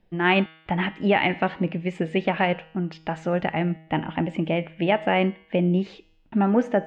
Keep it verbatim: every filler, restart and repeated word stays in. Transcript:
Nein, dann habt ihr einfach eine gewisse Sicherheit und das sollte einem dann auch ein bisschen Geld wert sein. Wenn nicht, man muss dazu